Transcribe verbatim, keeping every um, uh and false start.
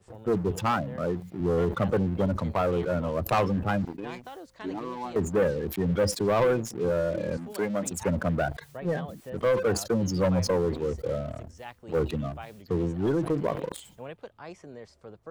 at the time, right? Your company is going to compile it, I don't know, a thousand times a day. It's there. If you invest two hours, uh, in three months it's going to come back. Yeah. Developer experience is almost always worth uh, working on. So really good blog post. And when I put ice in there for the first